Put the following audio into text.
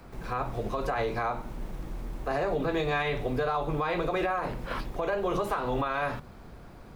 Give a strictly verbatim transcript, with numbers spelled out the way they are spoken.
ครับผมเข้าใจครับแต่ให้ผมทำยังไงผมจะเอาคุณไว้มันก็ไม่ได้เพราะด้านบนเขาสั่งลงมา